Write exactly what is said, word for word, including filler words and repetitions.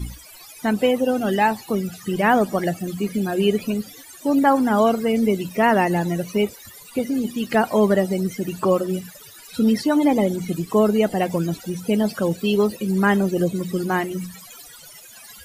San Pedro Nolasco, inspirado por la Santísima Virgen, funda una orden dedicada a la merced, que significa obras de misericordia. Su misión era la de misericordia para con los cristianos cautivos en manos de los musulmanes.